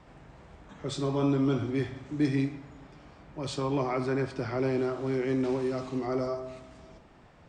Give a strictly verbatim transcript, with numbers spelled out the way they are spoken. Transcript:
حسن ظن منه به, به وأسأل الله عز وجل يفتح علينا ويعيننا وإياكم على